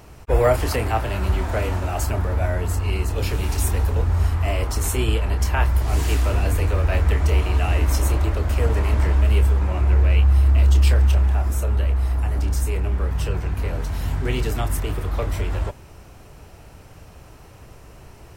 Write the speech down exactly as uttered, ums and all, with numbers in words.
What we're after seeing happening in Ukraine in the last number of hours is utterly despicable. Uh, to see an attack on people as they go about their daily lives, to see people killed and injured, many of whom were on their way uh, to church on Palm Sunday, and indeed to see a number of children killed, really does not speak of a country that